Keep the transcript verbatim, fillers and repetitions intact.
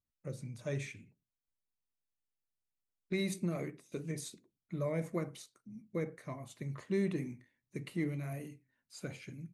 presentation. Please note that this live web webcast, including the Q and A session,